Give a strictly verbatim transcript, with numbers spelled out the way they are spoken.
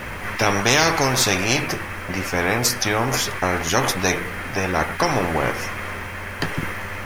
També ha aconseguit diferents triomfs als Jocs de la Commonwealth.